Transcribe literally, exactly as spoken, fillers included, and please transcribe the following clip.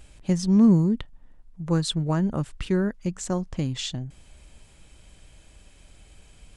His mood was one of pure exaltation.